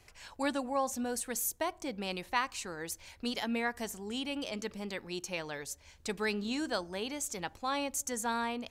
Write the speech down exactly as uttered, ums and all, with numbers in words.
where the world's most respected manufacturers meet America's leading independent retailers to bring you the latest in appliance design